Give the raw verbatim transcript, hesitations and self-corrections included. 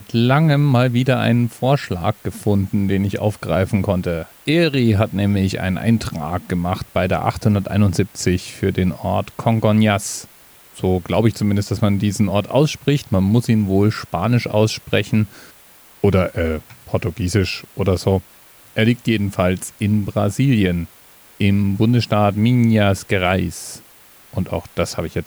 langem mal wieder einen Vorschlag gefunden, den ich aufgreifen konnte. Eri hat nämlich einen Eintrag gemacht bei der achthunderteinundsiebzig für den Ort Congonhas. So glaube ich zumindest, dass man diesen Ort ausspricht. Man muss ihn wohl Spanisch aussprechen oder äh, Portugiesisch oder so. Er liegt jedenfalls in Brasilien, im Bundesstaat Minas Gerais. Und auch das habe ich jetzt